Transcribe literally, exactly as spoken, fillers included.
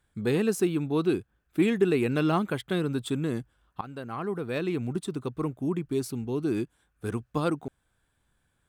வேலை செய்யும்போது ஃபீல்டுல என்னெல்லாம் கஷ்டம் இருந்துச்சுன்னு அந்த நாளோட வேலைய முடிச்சதுக்கு அப்புறம் கூடி பேசும்போது வெறுப்பா இருக்கும்.